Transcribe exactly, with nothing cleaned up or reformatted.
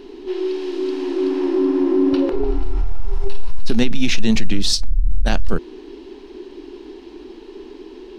So maybe you should introduce that first.